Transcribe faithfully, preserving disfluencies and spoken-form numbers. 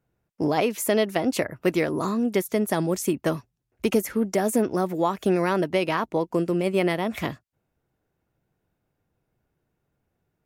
Life's an adventure with your long-distance amorcito. Because who doesn't love walking around the Big Apple con tu media naranja?